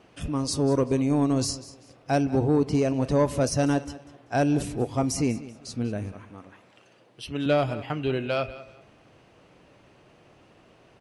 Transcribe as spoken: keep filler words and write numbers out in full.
منصور بن يونس البهوتي المتوفى سنة ألف وخمسين. بسم الله الرحمن الرحيم. بسم الله، الحمد لله